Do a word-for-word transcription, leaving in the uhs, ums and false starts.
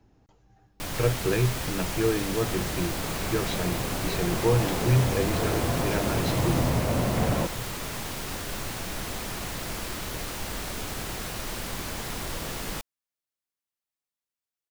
Radcliffe nació en Wakefield, Yorkshire, y se educó en el Queen Elizabeth Grammar School.